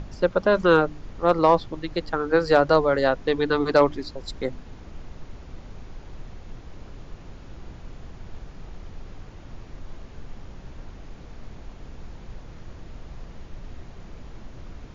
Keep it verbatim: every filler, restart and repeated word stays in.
इससे पता है ना, थोड़ा लॉस होने के चांसेस ज्यादा बढ़ जाते हैं बिना विदाउट रिसर्च के।